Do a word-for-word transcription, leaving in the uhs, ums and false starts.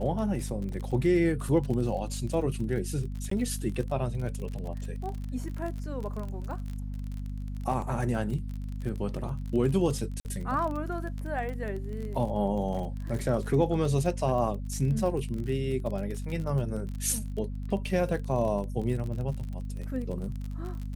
영화 하나 있었는데 거기에 그걸 보면서 아 진짜로 좀비가 있을, 생길 수도 있겠다라는 생각이 들었던 것 같아. 어? 이십팔 주 막 그런 건가? 아, 아 아니 아니 그 뭐였더라? 월드워 Z인가? 아 월드워 Z 알지 알지. 어어어 어, 어. 그냥 그거 보면서 살짝 진짜로 음. 좀비가 만약에 생긴다면은 음. 어떻게 해야 될까 고민을 한번 해봤던 것 같아. 그러니까. 너는?